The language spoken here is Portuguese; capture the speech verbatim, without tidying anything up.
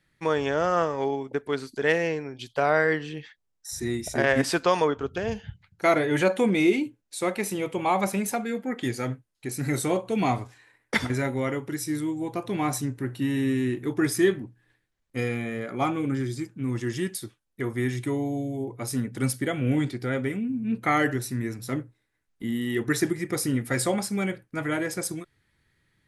manhã ou depois do treino, de tarde. Sei, sei. É, E, você toma whey protein? cara, eu já tomei, só que assim, eu tomava sem saber o porquê, sabe? Porque assim, eu só tomava. Mas agora eu preciso voltar a tomar, assim, porque eu percebo, é, lá no, no jiu-jitsu, no jiu-jitsu, eu vejo que eu, assim, transpira muito, então é bem um, um cardio assim mesmo, sabe? E eu percebo que, tipo assim, faz só uma semana, na verdade, essa é a segunda.